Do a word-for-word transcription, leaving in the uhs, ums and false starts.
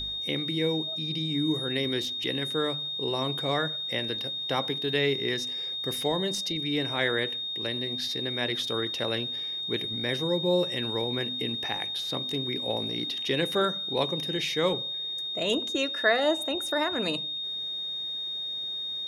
M B O E D U. Her name is Jennifer Lonkar, and the t- topic today is Performance T V in Higher Ed, Blending Cinematic Storytelling with Measurable Enrollment Impact, something we all need. Jennifer, welcome to the show. Thank you, Chris. Thanks for having me.